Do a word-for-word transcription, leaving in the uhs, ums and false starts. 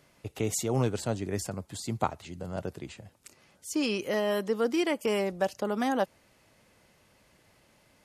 e che sia uno dei personaggi che restano più simpatici da narratrice. Sì, eh, devo dire che Bartolomeo la